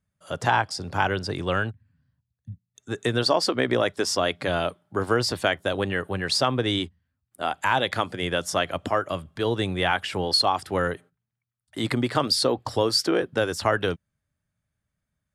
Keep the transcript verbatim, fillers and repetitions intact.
attacks and patterns that you learn. And there's also maybe like this like uh, reverse effect that when you're when you're somebody uh, at a company that's like a part of building the actual software, you can become so close to it that it's hard to